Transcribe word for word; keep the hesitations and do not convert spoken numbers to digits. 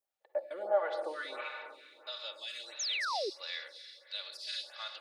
I remember a story of a minor league baseball player that was kind of contemplating